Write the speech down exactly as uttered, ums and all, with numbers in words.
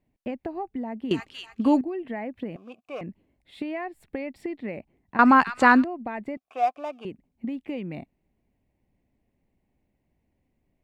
ᱮᱛᱚᱦᱚᱵ ᱞᱟᱹᱜᱤᱫ Google drive ᱨᱮ ᱢᱤᱫᱴᱮᱱ ᱥᱮᱭᱟᱨ ᱥᱯᱨᱮᱰᱥᱤᱴ ᱨᱮ ᱟᱢᱟᱜ ᱪᱟᱸᱫᱳ ᱵᱟᱡᱮᱴ ᱴᱨᱮᱠ ᱞᱟᱹᱜᱤᱫ ᱨᱤᱠᱟᱹᱭ ᱢᱮ ᱾